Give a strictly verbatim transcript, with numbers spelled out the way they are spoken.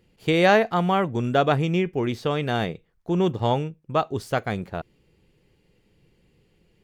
সেয়াই আমাৰ গুণ্ডাবাহিনীৰ পৰিচয় নাই কোনো ঢং বা উচ্চাকাঙ্খা